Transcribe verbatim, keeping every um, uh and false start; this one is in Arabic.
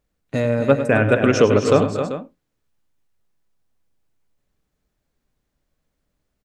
آه بس يعني ده كل شغلك صح؟